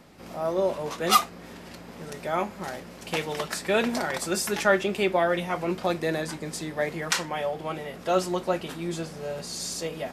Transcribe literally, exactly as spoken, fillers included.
a little open. Here we go. Alright, cable looks good. Alright, so this is the charging cable. I already have one plugged in, as you can see right here from my old one, and it does look like it uses the same, yeah,